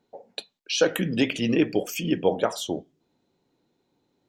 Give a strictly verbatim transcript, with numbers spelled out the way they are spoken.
chacune déclinée pour filles et pour garçons.